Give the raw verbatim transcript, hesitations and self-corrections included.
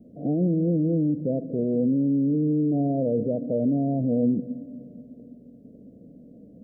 أنفقوا مما رزقناهم